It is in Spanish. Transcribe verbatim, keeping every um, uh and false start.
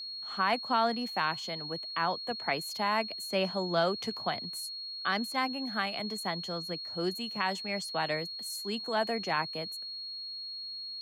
High quality fashion without the price tag. Say hello to Quince. I'm snagging high-end essentials like cozy cashmere sweaters, sleek leather jackets,